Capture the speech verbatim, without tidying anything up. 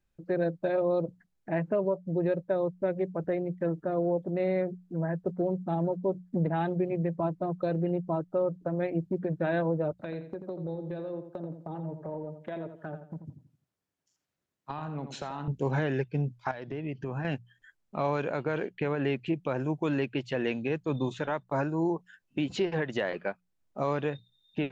से रहता है, और ऐसा वक्त गुजरता है उसका कि पता ही नहीं चलता। वो अपने महत्वपूर्ण कामों को ध्यान भी नहीं दे पाता और कर भी नहीं पाता, और समय इसी पे जाया हो जाता है। इससे तो बहुत ज्यादा उसका नुकसान होता होगा, क्या लगता है आपको? हाँ, नुकसान तो है लेकिन फायदे भी तो हैं। और अगर केवल एक ही पहलू को लेके चलेंगे तो दूसरा पहलू पीछे हट जाएगा। और कि